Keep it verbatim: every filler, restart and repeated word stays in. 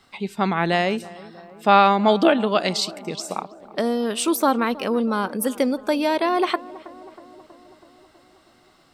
يفهم علي. فموضوع اللغة أي شيء كتير صعب. أه شو صار معك أول ما نزلت من الطيارة لحد